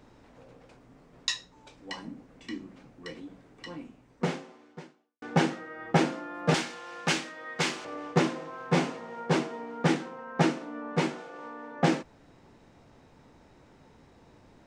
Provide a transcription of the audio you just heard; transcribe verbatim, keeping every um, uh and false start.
One, two, ready, play.